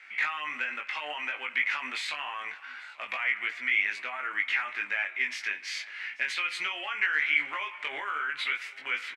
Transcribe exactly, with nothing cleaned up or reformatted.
come then the poem that would become the song, Abide With Me. His daughter recounted that instance. And so it's no wonder he wrote the words with, with